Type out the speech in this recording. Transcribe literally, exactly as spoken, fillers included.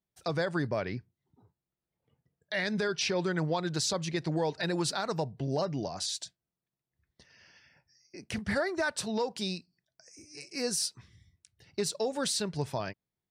of everybody and their children and wanted to subjugate the world, and it was out of a bloodlust. Comparing that to Loki is, is oversimplifying.